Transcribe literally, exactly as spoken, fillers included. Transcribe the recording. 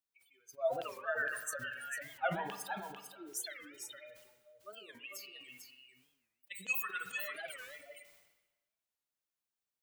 as well. When I'm almost, I'm almost done. Starting, starting, looking at my team. I can go for another bag.